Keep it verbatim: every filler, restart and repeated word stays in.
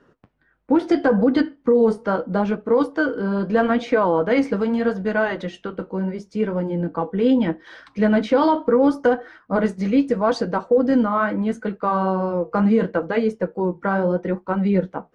Пусть это будет просто, даже просто для начала, да, если вы не разбираетесь, что такое инвестирование и накопление, для начала просто разделите ваши доходы на несколько конвертов, да, есть такое правило трех конвертов.